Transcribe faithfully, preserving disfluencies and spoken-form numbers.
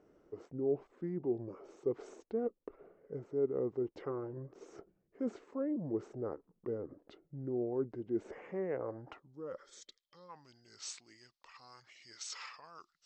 with no feebleness of step as at other times. His frame was not bent, nor did his hand rest ominously upon his heart.